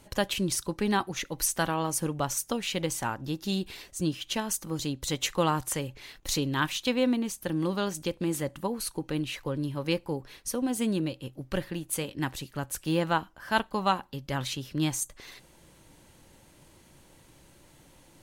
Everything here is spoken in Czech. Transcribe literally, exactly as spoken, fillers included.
Adaptační skupina už obstarala zhruba sto šedesát dětí, z nich část tvoří předškoláci. Při návštěvě ministr mluvil s dětmi ze dvou skupin školního věku. Jsou mezi nimi i uprchlíci, například z Kyjeva, Charkova i dalších měst.